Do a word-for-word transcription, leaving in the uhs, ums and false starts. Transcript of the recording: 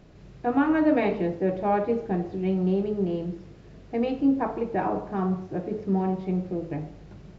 Among other measures, the authority is considering naming names by making public the outcomes of its monitoring program.